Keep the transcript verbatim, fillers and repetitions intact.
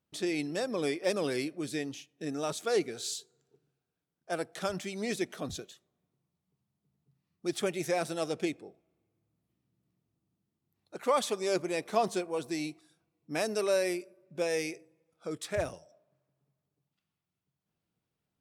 Emily, Emily was in, in Las Vegas at a country music concert with twenty thousand other people. Across from the open-air concert was the Mandalay Bay Hotel.